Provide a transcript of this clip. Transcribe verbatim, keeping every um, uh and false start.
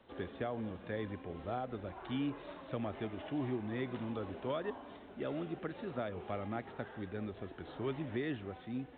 especial em hotéis e pousadas aqui, São Mateus do Sul, Rio Negro, Mundo da Vitória, e aonde precisar. É o Paraná que está cuidando dessas pessoas e vejo assim